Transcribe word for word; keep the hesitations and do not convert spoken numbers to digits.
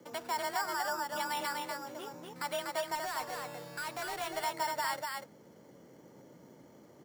మరో ముఖ్యమైన అంశం ఉంది. అదేమిటో ఆటలు ఆటలు రెండు రకాలుగా ఆడతారు.